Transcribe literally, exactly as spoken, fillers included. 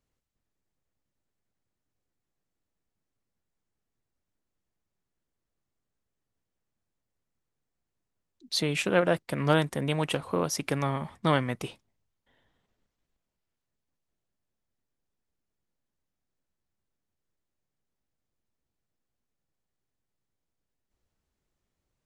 Sí, yo la verdad es que no le entendí mucho al juego, así que no, no me metí.